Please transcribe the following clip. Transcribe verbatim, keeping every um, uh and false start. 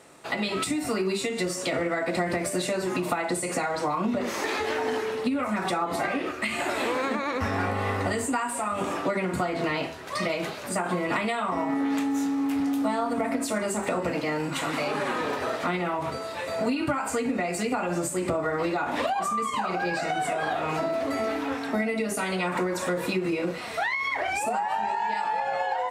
I mean, truthfully, we should just get rid of our guitar techs. The shows would be five to six hours long, but you don't have jobs, right? This last song we're gonna play tonight, today, this afternoon. I know. Well, the record store does have to open again someday. I know. We brought sleeping bags. We thought it was a sleepover. We got this miscommunication, so um, we're gonna do a signing afterwards for a few of you. So that